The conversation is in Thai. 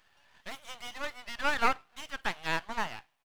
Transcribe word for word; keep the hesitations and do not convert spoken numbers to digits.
เฮ้ยยินดีด้วยยินดีด้วยแล้วนี่จะแต่งงานเมื่อไหร่อ่ะ